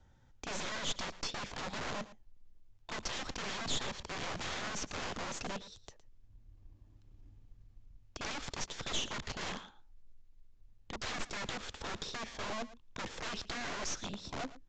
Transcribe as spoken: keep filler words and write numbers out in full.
Die Sonne steht tief am Himmel und taucht die Landschaft in ein warmes, goldenes Licht. Die Luft ist frisch und klar. Du kannst den Duft von Kiefern und Feuchtem ausriechen